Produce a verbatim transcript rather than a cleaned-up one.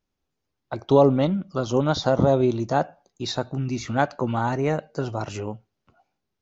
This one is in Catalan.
Actualment la zona s'ha rehabilitat i s'ha acondicionat com a àrea d'esbarjo.